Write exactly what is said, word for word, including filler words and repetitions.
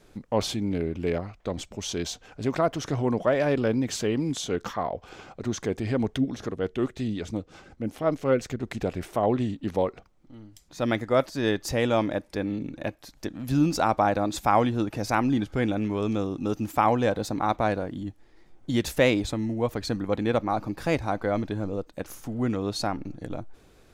og sin øh, lærerdomsproces. Altså det er jo klart, at du skal honorere et eller andet eksamenskrav, øh, og du skal, det her modul skal du være dygtig i og sådan noget. Men frem for alt skal du give dig det faglige i vold. Mm. Så man kan godt øh, tale om, at, den, at den, vidensarbejderens faglighed kan sammenlignes på en eller anden måde med, med den faglærte, som arbejder i, i et fag som murer for eksempel, hvor det netop meget konkret har at gøre med det her med at, at fuge noget sammen, eller...